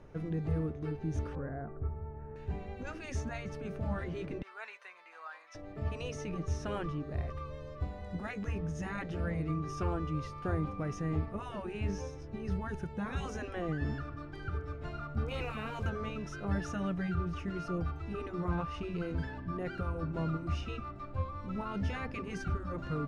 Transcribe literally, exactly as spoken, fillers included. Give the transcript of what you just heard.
Having to deal with Luffy's crap. Luffy states before he can do anything in the Alliance, he needs to get Sanji back, greatly exaggerating Sanji's strength by saying, oh, he's he's worth a thousand men. Meanwhile, the Minks are celebrating the truce of Inuarashi and Nekomamushi, while Jack and his crew approach